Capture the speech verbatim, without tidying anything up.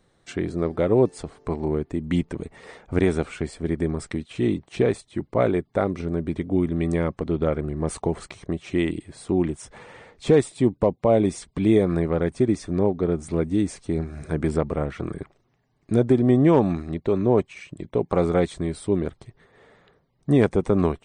из новгородцев в пылу этой битвы, врезавшись в ряды москвичей, частью пали там же на берегу Ильменя под ударами московских мечей с улиц, частью попались в плен и воротились в Новгород злодейски обезображенные. Над Ильменем не то ночь, не то прозрачные сумерки. Нет, это ночь.